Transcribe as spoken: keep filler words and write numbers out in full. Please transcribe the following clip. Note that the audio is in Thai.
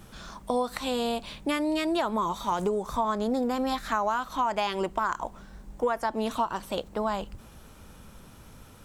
โอเคงั้นงั้นเดี๋ยวหมอขอดูคอนิดนึงได้ไหมคะว่าคอแดงหรือเปล่ากลัวจะมีคออักเสบด้วย